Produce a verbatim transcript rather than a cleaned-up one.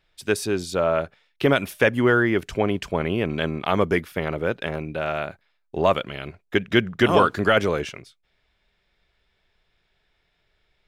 This is uh, came out in February of twenty twenty, and, and I'm a big fan of it, and uh, love it, man. Good, good, good oh. work. Congratulations.